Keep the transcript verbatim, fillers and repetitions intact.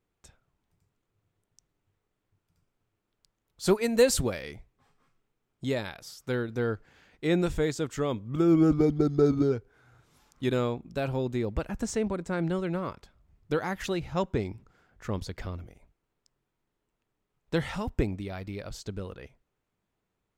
So in this way, yes, they're they're in the face of Trump, blah, blah, blah, blah, blah, blah. You know, that whole deal. But at the same point in time, no, they're not. They're actually helping Trump's economy. They're helping the idea of stability.